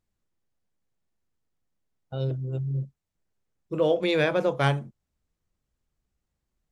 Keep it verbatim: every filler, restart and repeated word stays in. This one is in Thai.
เออคุณโอ๊กมีไหมประสบการณ์